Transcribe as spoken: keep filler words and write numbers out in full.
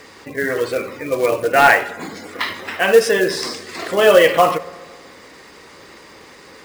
imperialism in the world today. And this is clearly a contradiction